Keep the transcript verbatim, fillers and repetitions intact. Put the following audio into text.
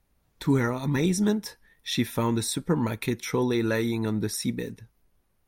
To her amazement, she found a supermarket trolley lying on the seabed.